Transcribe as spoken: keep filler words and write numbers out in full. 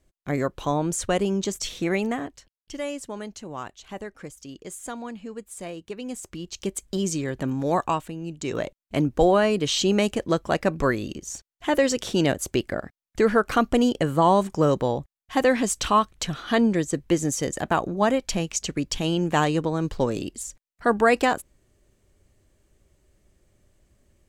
Are your palms sweating just hearing that? Today's woman to watch, Heather Christie, is someone who would say giving a speech gets easier the more often you do it. And boy, does she make it look like a breeze. Heather's a keynote speaker. Through her company, Evolve Global, Heather has talked to hundreds of businesses about what it takes to retain valuable employees. Her breakout